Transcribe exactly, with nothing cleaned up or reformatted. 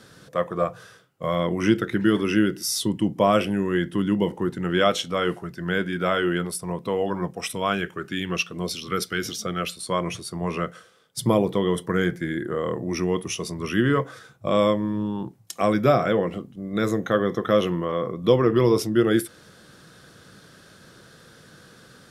Tako da uh, užitak je bio doživjeti svu tu pažnju i tu ljubav koju ti navijači daju, koju ti mediji daju, jednostavno to ogromno poštovanje koje ti imaš kad nosiš dres Pacersa je nešto stvarno što se može s malo toga usporediti uh, u životu što sam doživio. Um, ali da, evo, ne znam kako da to kažem, uh, dobro je bilo da sam bio na isto